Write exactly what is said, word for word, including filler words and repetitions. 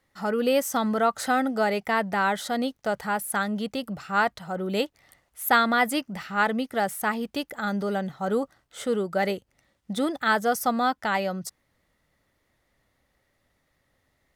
हरूले संरक्षण गरेका दार्शनिक तथा साङ्गीतिक भाटहरूले सामाजिक, धार्मिक र साहित्यिक आन्दोलनहरू सुरु गरे, जुन आजसम्म कायम छन्।